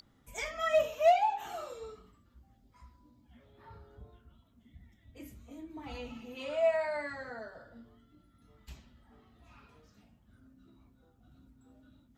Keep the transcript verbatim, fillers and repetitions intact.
In my hair! It's in my hair!